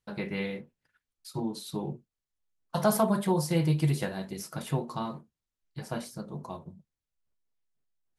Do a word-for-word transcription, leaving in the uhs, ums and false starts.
だけで、そうそう。硬さも調整できるじゃないですか。消化、優しさとかも。